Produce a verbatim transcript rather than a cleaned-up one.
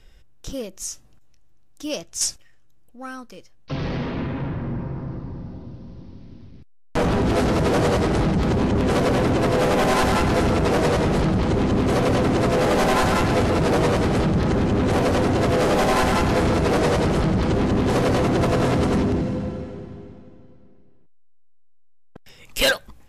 Kids get grounded. Get up!